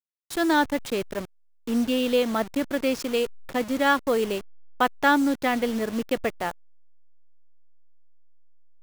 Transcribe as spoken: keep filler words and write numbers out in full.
വിശ്വനാഥ ക്ഷേത്രം ഇന്ത്യയിലെ മധ്യപ്രദേശിലെ ഖജുരാഹോയിലെ പത്താം നൂറ്റാണ്ടിൽ നിർമ്മിക്കപ്പെട്ട